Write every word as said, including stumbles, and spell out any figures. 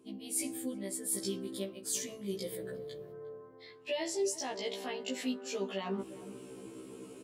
the basic food necessity became extremely difficult. President started Find to Feed program